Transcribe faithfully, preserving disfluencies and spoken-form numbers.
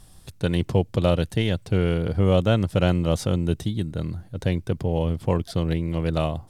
den i popularitet, hur, hur har den förändrats under tiden? Jag tänkte på folk som ringer och vill ha